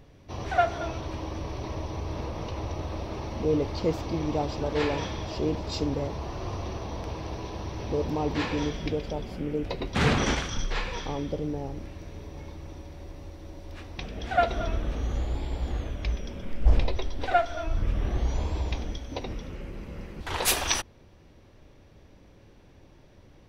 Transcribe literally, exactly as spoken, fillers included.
Böyle keskin virajlarıyla şehir içinde normal bildiğiniz bir Euro Truck Simulator'ı andırmayan